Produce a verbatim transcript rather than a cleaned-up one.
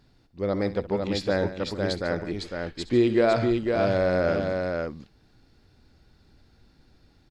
veramente pochi istanti, pochi istanti, spiega, spiega eh,